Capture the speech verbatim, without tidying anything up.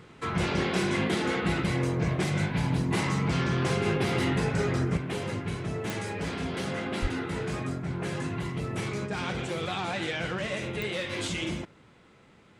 Doctor, lawyer, Indian chief.